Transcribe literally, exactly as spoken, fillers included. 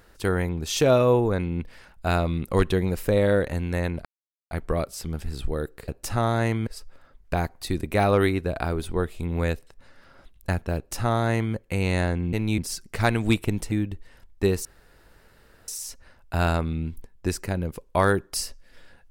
during the show and um, or during the fair, and then I brought some of his work at times back to the gallery that I was working with at that time, and and you kind of we continued this um, this kind of art